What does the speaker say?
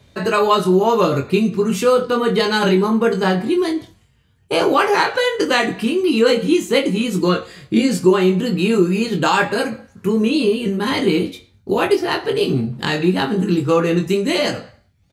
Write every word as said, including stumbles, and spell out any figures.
Yatra was over. King Purushottama Jana remembered the agreement. Hey, what happened to that king? He said he is, go he is going to give his daughter to me in marriage. What is happening? We haven't really heard anything there.